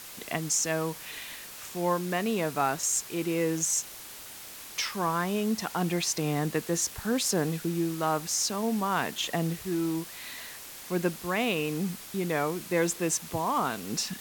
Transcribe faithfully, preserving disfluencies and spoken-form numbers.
And so for many of us, it is trying to understand that this person who you love so much and who, for the brain, you know, there's this bond